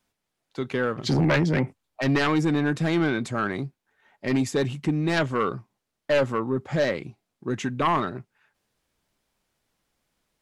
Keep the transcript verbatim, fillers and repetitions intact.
Took care of him. Which is amazing. And now he's an entertainment attorney. And he said he can never, ever repay Richard Donner